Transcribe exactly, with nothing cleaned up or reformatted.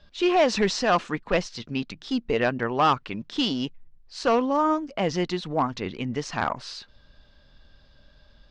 She has herself requested me to keep it under lock and key so long as it is wanted in this house."